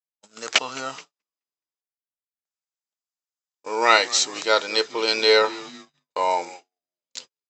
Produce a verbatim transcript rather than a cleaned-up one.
nipple here. Alright, so we got a nipple in there. Um,